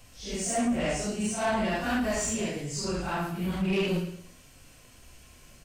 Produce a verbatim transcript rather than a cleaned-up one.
C'è sempre a soddisfare la fantasia del suo fan che non vedo